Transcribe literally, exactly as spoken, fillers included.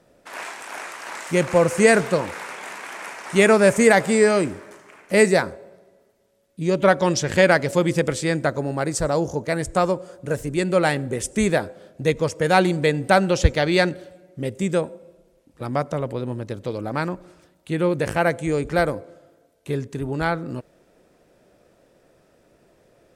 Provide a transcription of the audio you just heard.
Que por cierto, quiero decir aquí hoy, ella y otra consejera que fue vicepresidenta como Marisa Araujo, que han estado recibiendo la embestida de Cospedal inventándose que habían metido, la mata la podemos meter todo en la mano, quiero dejar aquí hoy claro que el tribunal no